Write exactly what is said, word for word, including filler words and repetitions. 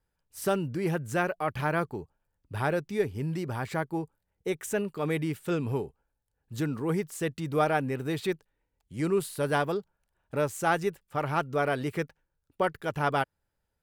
सन् दुई हजार अठाह्रको भारतीय हिन्दी भाषाको एक्सन कमेडी फिल्म हो जुन रोहित सेट्टीद्वारा निर्देशित युनुस सजावल र साजिद फरहादद्वारा लिखित पटकथाबाट